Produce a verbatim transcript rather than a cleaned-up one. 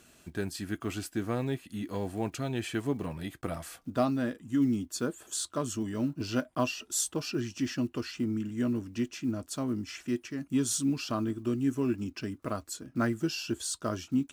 intencji wykorzystywanych i o włączanie się w obronę ich praw. Dane UNICEF wskazują, że aż sto sześćdziesiąt osiem milionów dzieci na całym świecie jest zmuszanych do niewolniczej pracy. Najwyższy wskaźnik